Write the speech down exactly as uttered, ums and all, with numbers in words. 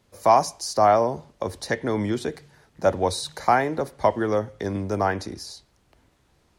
fast style of techno music that was kind of popular in the nineties.